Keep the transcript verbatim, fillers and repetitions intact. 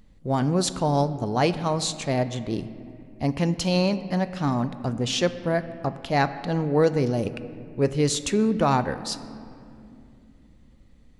One was called The Lighthouse Tragedy and contained an account of the shipwreck of Captain Worthylake with his two daughters.